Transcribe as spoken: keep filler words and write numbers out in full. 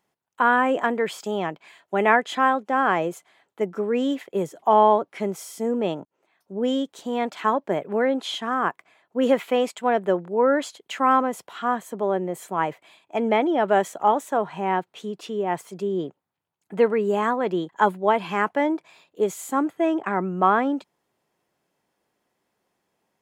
I understand. When our child dies, the grief is all-consuming. We can't help it. We're in shock. We have faced one of the worst traumas possible in this life, and many of us also have P T S D. The reality of what happened is something our mind